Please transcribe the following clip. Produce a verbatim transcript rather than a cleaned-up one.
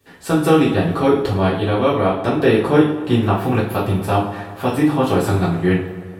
新州烈人區同埋 Illawarra 等地區建立風力發電站，發展可再生能源。